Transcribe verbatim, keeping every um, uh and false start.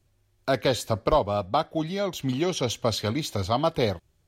Aquesta prova va acollir els millors especialistes amateurs